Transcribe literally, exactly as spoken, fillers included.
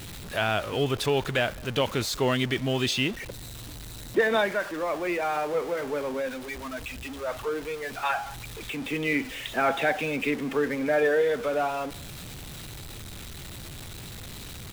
uh, all the talk about the Dockers scoring a bit more this year? Yeah, no, exactly right. We uh, we're, we're well aware that we want to continue our proving and uh, continue our attacking and keep improving in that area. But um,